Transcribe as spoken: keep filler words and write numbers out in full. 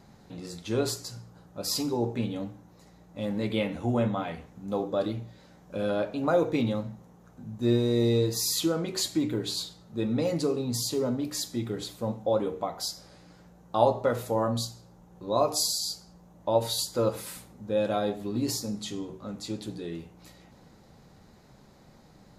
It is just a single opinion, and again, who am I? Nobody. Uh, in my opinion, the ceramic speakers, the mandolin ceramic speakers from Audiopax outperforms lots of stuff that I've listened to until today.